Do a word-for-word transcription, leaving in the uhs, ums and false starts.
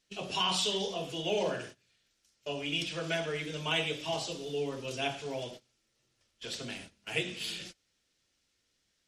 apostle of the Lord. But we need to remember, even the mighty apostle of the Lord was, after all, just a man, right?